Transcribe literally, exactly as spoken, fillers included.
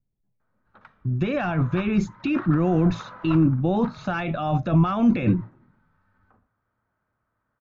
There are very steep roads in both sides of the mountain.